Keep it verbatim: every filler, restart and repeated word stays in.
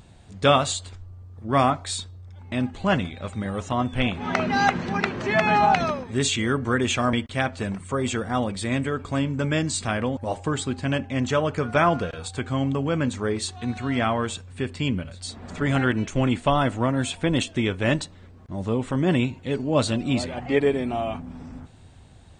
dust, rocks, and plenty of marathon pain. This year, British Army Captain Fraser Alexander claimed the men's title, while First Lieutenant Angelica Valdez took home the women's race in three hours, fifteen minutes. three hundred twenty-five runners finished the event, although for many, it wasn't easy. I did it in uh,